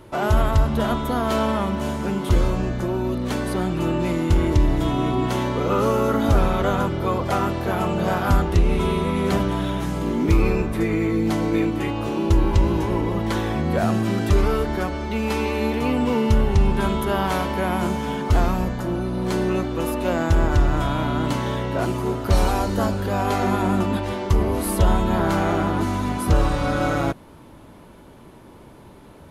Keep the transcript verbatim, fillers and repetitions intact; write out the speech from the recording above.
datang menjemput sang hening, berharap kau akan hadir. Mimpi-mimpiku kan ku dekat dirimu dan takkan aku lepaskan. Kan ku katakan ku sangat